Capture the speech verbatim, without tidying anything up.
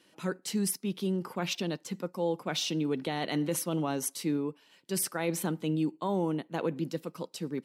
part two speaking question, a typical question you would get. And this one was to describe something you own that would be difficult to replace.